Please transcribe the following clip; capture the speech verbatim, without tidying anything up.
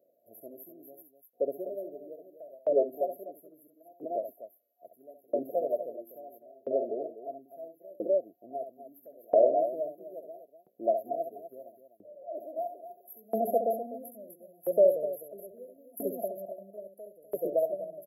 Naciones Unidas, prefieren el gobierno para realizar soluciones diplomáticas. Aquí la entrevista de la televisión W a Michael Brody, una activista de la O N G antiguerra, las madres lloran. Nuestro compromiso es de todos. El gobierno está dando a todos que se vayan a